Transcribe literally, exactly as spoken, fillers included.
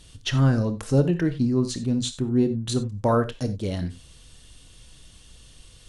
Child thudded her heels against the ribs of Bart again.